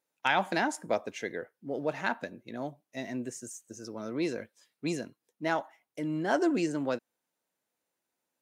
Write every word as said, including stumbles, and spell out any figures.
I often ask about the trigger. Well, what happened? You know, and, and this is this is one of the reason reason. Now, another reason why